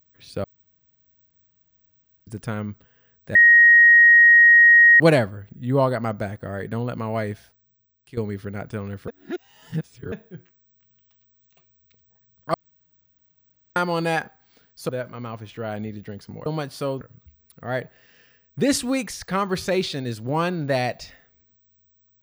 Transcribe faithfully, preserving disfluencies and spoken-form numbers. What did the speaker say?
So the time that whatever, you all got my back. All right. Don't let my wife kill me for not telling her friends. I'm on that. So that my mouth is dry. I need to drink some more. So much so. All right. This week's conversation is one that